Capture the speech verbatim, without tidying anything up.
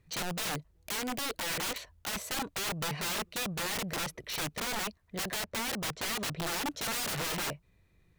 Chambal, N D R F, Assam और बिहार के बाढ़ ग्रस्त क्षेत्रों में लगातार बचाव अभियान चला रहा है।